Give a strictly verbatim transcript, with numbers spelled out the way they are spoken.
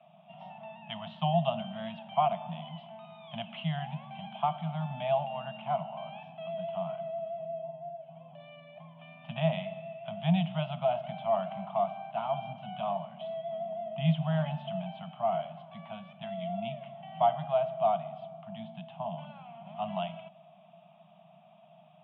They were sold under various product names and appeared in popular mail-order catalogs of the time. Today, a vintage Resouglass guitar can cost thousands of dollars. These rare instruments are prized because their unique fiberglass bodies produced a tone unlike